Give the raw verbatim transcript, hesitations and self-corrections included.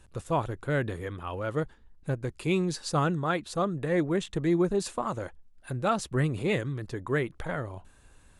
The thought occurred to him, however, that the king's son might some day wish to be with his father, and thus bring him into great peril.